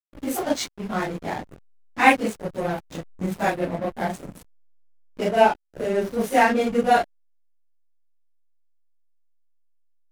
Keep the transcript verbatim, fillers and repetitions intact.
kesin açık bir hale geldi. Herkes fotoğrafçı. Instagram'a bakarsanız. Ya da e, sosyal medyada